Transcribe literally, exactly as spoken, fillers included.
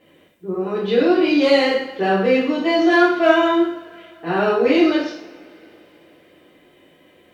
Ô Juliette, avez-vous des enfants? Ah oui, monsieur.